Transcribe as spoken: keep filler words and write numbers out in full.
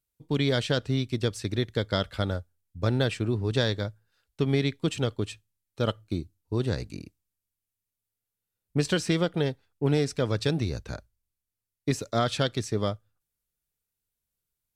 पूरी आशा थी कि जब सिगरेट का कारखाना बनना शुरू हो जाएगा तो मेरी कुछ न कुछ तरक्की हो जाएगी। मिस्टर सेवक ने उन्हें इसका वचन दिया था। इस आशा के सिवा